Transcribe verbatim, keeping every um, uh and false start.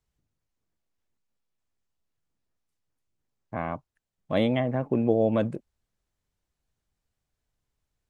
ครับไว้ยังไงถ้าคุณโบมา